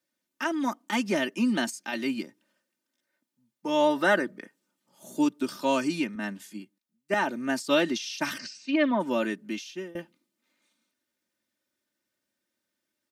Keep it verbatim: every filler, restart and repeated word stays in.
اما اگر این مسئله باور به خودخواهی منفی در مسائل شخصی ما وارد بشه،